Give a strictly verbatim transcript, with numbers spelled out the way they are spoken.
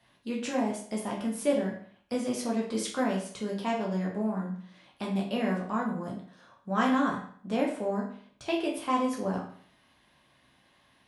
Your dress, as I consider, is a sort of disgrace to a cavalier born, and the heir of Arnwood. Why not, therefore, take its hat as well?"